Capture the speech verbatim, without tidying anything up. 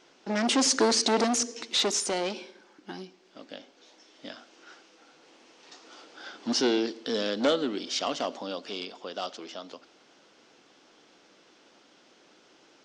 Elementary school students should stay, right? Okay, yeah. 我们是呃 nursery 小小朋友可以回到主日相中。